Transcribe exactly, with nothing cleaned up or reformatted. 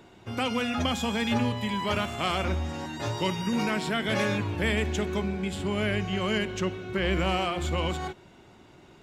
Hago el mazo del inútil barajar, con una llaga en el pecho, con mi sueño hecho pedazos.